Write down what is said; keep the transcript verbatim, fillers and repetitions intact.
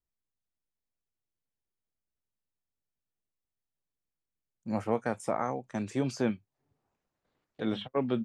المشروع كانت ساقعة وكان فيهم سم. اللي شرب